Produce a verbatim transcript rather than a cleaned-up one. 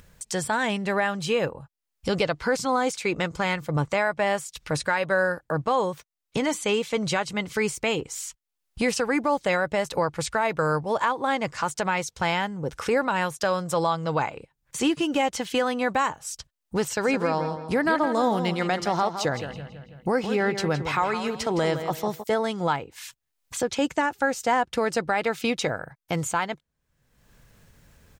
designed around you. You'll get a personalized treatment plan from a therapist, prescriber, or both in a safe and judgment-free space. Your Cerebral therapist or prescriber will outline a customized plan with clear milestones along the way, so you can get to feeling your best. With Cerebral, Cerebral you're not you're alone, alone in your in mental, mental health journey. journey. We're, We're here, here to, to empower, empower you to live, live a fulfilling life. So take that first step towards a brighter future and sign up.